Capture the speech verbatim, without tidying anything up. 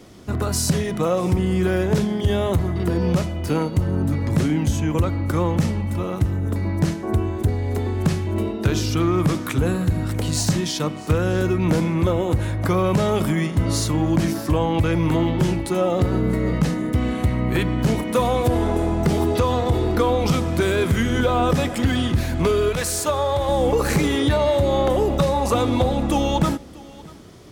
Passer parmi les miens les matins de brume sur la campagne, tes cheveux clairs qui s'échappaient de mes mains comme un ruisseau du flanc des montagnes. Et pourtant, pourtant, quand je t'ai vu avec lui, me laissant riant dans un manteau